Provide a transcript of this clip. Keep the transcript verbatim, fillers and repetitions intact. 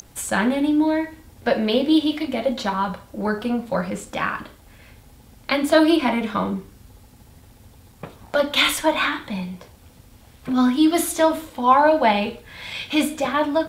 son anymore, but maybe he could get a job working for his dad. And so he headed home. But guess what happened? Well, he was still far away. His dad looked